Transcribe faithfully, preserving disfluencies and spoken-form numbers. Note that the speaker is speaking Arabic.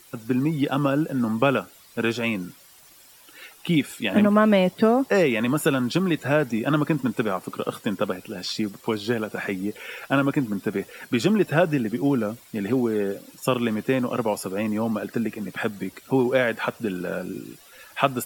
بالمية أمل إنه مبلا رجعين. كيف يعني؟ إنه ما ماتوا؟ إيه يعني مثلا جملة هادي أنا ما كنت منتبه على فكرة، أختي انتبهت لهالشي وبتوجه لها تحية. أنا ما كنت منتبه بجملة هادي اللي بيقولها اللي هو صار لي مئتين وأربعة وسبعين يوم ما قلت لك إني بحبك، هو قاعد حد ال حد